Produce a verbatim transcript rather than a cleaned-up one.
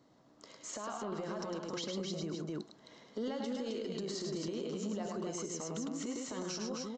Ça, on le verra dans les prochaines vidéos. La durée de ce délai, vous la connaissez sans doute, c'est cinq jours